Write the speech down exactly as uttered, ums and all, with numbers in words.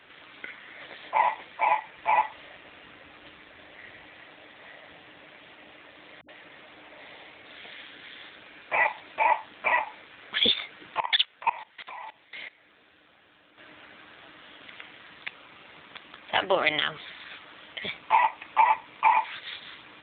That boring now.